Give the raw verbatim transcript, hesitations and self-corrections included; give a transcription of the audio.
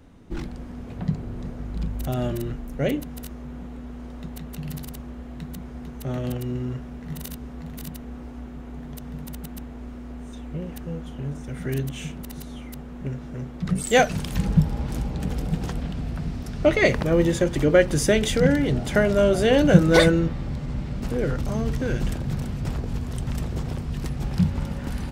Um, right? Um, the fridge. Yep. Okay, now we just have to go back to Sanctuary and turn those in, and then we're all good.